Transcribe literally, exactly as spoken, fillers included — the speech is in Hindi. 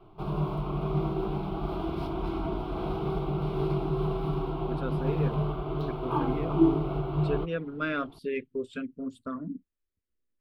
अच्छा सही है, बिल्कुल सही है। चलिए अब मैं आपसे एक क्वेश्चन पूछता हूँ।